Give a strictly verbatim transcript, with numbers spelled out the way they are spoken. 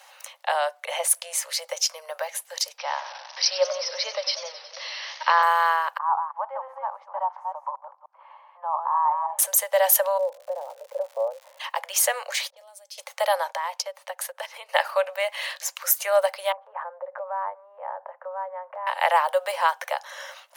hezký s užitečným, nebo jak se to říká, příjemný s užitečným. A, a odjeli jsme už teda v sobotu. No a já jsem si teda sebou vybrala mikrofon a když jsem už chtěla začít teda natáčet, tak se tady na chodbě spustilo takový nějaký handrkování a taková nějaká rádoby hádka.